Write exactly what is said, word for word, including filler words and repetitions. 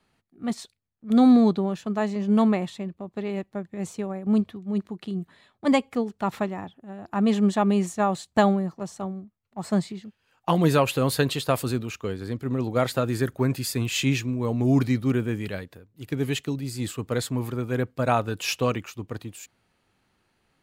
mas não mudam, as sondagens não mexem para o P S O E, muito, muito pouquinho. Onde é que ele está a falhar? Uh, há mesmo já uma exaustão em relação ao sanchismo? Há uma exaustão. Sánchez está a fazer duas coisas. Em primeiro lugar, está a dizer que o antissanchismo é uma urdidura da direita. E cada vez que ele diz isso, aparece uma verdadeira parada de históricos do Partido Socialista.